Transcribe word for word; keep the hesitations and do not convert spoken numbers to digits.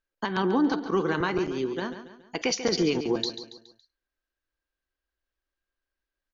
En el món del programari lliure, aquestes llengües